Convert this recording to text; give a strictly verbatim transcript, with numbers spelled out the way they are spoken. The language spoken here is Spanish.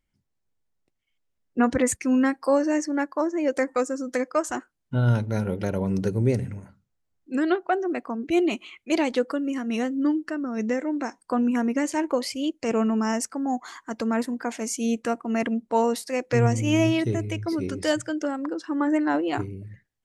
No, pero es que una cosa es una cosa y otra cosa es otra cosa. Ah, claro, claro, cuando te conviene, ¿no? No, no, cuando me conviene. Mira, yo con mis amigas nunca me voy de rumba. Con mis amigas algo sí, pero nomás como a tomarse un cafecito, a comer un postre, pero así de Mm, irte a ti sí, como tú sí, te sí, vas con tus amigos jamás en la vida. sí.